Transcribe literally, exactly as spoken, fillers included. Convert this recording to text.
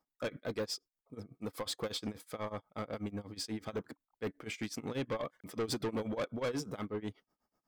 I, I guess the first question, if uh, I mean, obviously you've had a big push recently, but for those that don't know, what what is Damboree?